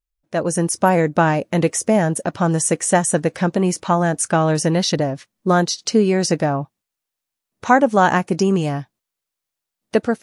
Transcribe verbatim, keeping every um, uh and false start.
that was inspired by and expands upon the success of the company's Paulant Scholars Initiative, launched two years ago. Part of La Academia. The